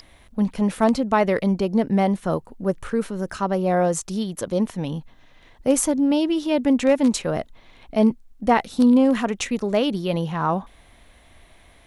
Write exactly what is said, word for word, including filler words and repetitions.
When confronted by their indignant menfolk with proof of the caballero's deeds of infamy, they said maybe he had been driven to it, and that he knew how to treat a lady anyhow.